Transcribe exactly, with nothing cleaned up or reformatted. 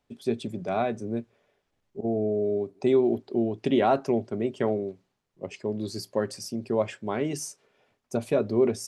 tipos de atividades, né? O, tem o, o triatlon também, que é um, acho que é um dos esportes assim que eu acho mais desafiador, assim,